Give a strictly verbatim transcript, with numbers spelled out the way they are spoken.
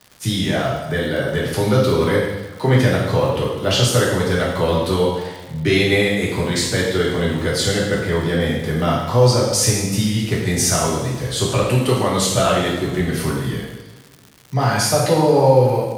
zia del, del fondatore, come ti hanno accolto? Lascia stare come ti hanno accolto bene e con rispetto e con educazione, perché ovviamente, ma cosa sentivi che pensavano di te, soprattutto quando sparavi le tue prime follie? Ma è stato